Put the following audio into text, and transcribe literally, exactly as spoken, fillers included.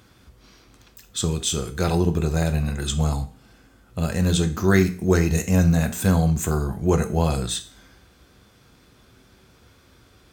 So it's uh, got a little bit of that in it as well. Uh, and is a great way to end that film for what it was.